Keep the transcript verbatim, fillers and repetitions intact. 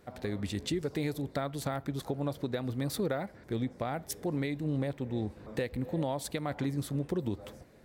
rápida e objetiva tem resultados rápidos, como nós pudemos mensurar pelo I P A R D S por meio de um método técnico nosso que é matriz insumo-produto.